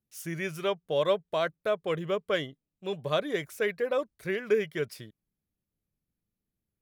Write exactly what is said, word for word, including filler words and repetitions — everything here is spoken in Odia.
ସିରିଜ୍‌ର ପର ପାର୍ଟ୍‌ଟା ପଢ଼ିବା ପାଇଁ ମୁଁ ଭାରି ଏକ୍ସାଇଟେଡ୍ ଆଉ ଥ୍ରିଲ୍‌ଡ୍ ହେଇକି ଅଛି!